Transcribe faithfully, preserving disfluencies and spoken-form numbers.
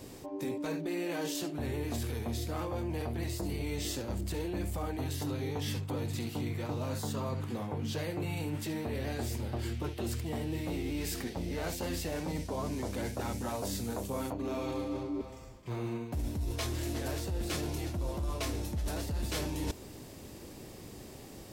Ты подберешь близко, и снова мне приснишься. В телефоне слышу твой тихий голосок, но уже не интересно, потускнели искры. Я совсем не помню, как добрался на твой блог. mm. Я совсем не помню, я совсем не